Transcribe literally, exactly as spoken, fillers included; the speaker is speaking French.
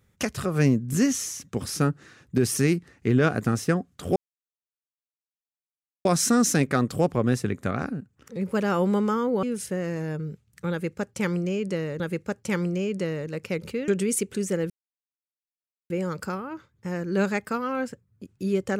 quatre-vingt-dix pour cent de ces, et là, attention, trois cent cinquante-trois promesses électorales. Et voilà, au moment où euh, on n'avait pas terminé de, on n'avait pas terminé de, le calcul, aujourd'hui, c'est plus élevé encore. Euh, le record, il est à